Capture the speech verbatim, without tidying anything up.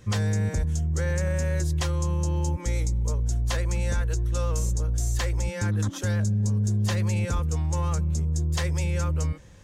Man, rescue me, whoa. Take me out the club, whoa. Take me out the trap, whoa. Take me off the market, take me off the